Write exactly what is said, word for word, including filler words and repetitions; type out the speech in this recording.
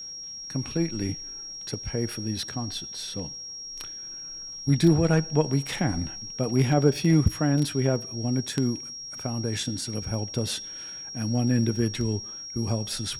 completely to pay for these concerts. So we do what I what we can, but we have a few friends. We have one or two foundations that have helped us, and one individual who helps us